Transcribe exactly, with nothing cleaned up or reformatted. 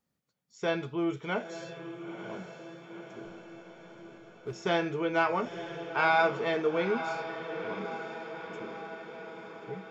Send blue to connect. The Send win that one. Avs and the Wings.